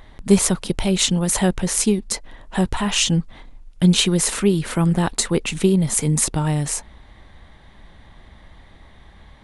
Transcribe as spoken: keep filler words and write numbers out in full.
This occupation was her pursuit, her passion, and she was free from that which Venus inspires.